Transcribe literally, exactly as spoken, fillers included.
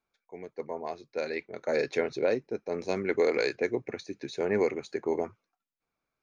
Kummutab oma asutajaliikme Kaya Jonesi väite, et ansambli kujul oli tegu prostitutsioonivõrgustikuga.